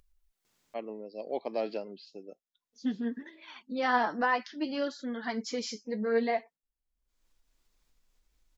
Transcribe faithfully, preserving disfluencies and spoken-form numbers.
Pardon mesela o kadar canım istedi. Ya belki biliyorsundur hani çeşitli böyle